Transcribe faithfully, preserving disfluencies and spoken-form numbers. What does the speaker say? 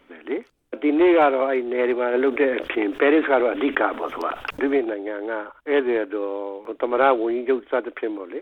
မယ်လေဒီနေ့ကတော့အဲ့နယ်ဒီမှာလုပ်တဲ့အပြင်ပဲရစ်ကတော့အဓိကပေါ့ဆိုတာဒီပြင်နိုင်ငံကအဲ့ဒီတော့သမရဝန်ကြီးချုပ်စသဖြင့်ပေါ့လေ